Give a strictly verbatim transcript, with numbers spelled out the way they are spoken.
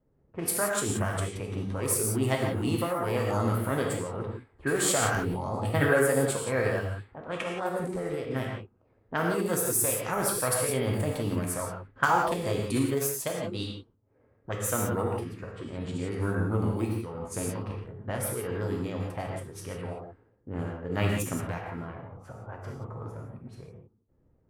construction project taking place, and we had to weave our way along the frontage road through a shopping mall and a residential area at like eleven thirty at night. Now, needless to say, I was frustrated and thinking to myself, how can they do this to me? Like some road construction engineers were in a room a week ago and saying, okay, the best way to really nail attach the schedule, you know, the night he's coming back from my house, so that's what we'll close on Thursday.